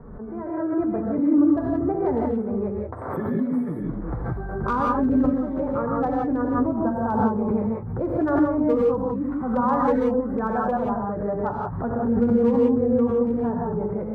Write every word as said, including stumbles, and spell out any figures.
आजकल के बच्चे भी मुस्तकबिल में क्या नहीं मिलेंगे। आज के लोगों से आने वाले सुनामी को दस साल हो गए हैं। इस सुनामी ने दो सौ बीस हजार लोगों से ज्यादा का इलाज कर दिया था और तकरीबन दो मिलियन लोग